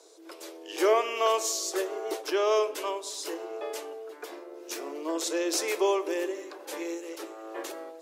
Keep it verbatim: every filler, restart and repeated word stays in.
Yo no sé, yo no sé, yo no sé si volveré a querer.